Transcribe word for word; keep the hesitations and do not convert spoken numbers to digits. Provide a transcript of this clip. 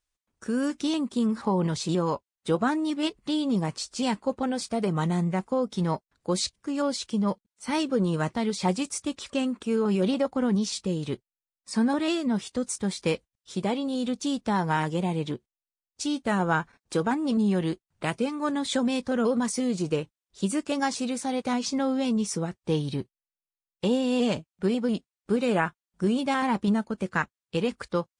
空気遠近法の使用。ジョバンニ・ベッリーニが父ヤコポの下で学んだ後期のゴシック様式の細部にわたる写実的研究をよりどころにしている。その例の一つとして、左にいるチーターが挙げられる。チーターは、ジョバンニによるラテン語の署名とローマ数字で、日付が記された石の上に座っている。エーエー、ブイブイ、ブレラ、グイダーラピナコテカ、エレクト、